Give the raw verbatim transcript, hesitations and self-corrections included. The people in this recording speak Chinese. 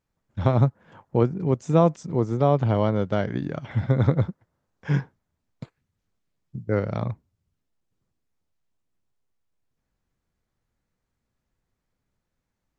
哈，我我知道我知道台湾的代理啊，对啊，